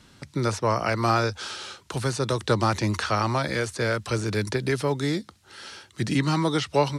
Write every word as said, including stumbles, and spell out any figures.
Das war einmal Professor Doktor Martin Kramer, er ist der Präsident der D V G. Mit ihm haben wir gesprochen.